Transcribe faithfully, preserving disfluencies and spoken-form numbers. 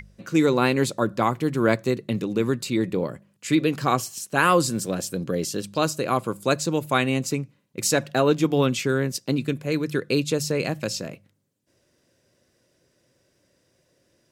Clear aligners are doctor-directed and delivered to your door. Treatment costs thousands less than braces, plus they offer flexible financing, accept eligible insurance, and you can pay with your H S A F S A.